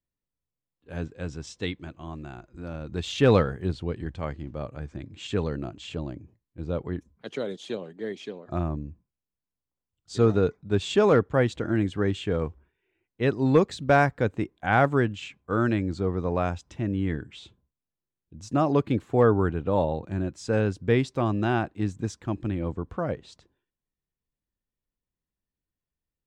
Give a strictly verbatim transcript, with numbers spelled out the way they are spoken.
as as a statement on that. The the Schiller is what you're talking about, I think. Schiller, not Schilling. Is that what you're... That's right, it's Schiller, Gary Schiller. Um, so yeah. the, the Schiller price-to-earnings ratio, it looks back at the average earnings over the last ten years. It's not looking forward at all, and it says, based on that, is this company overpriced?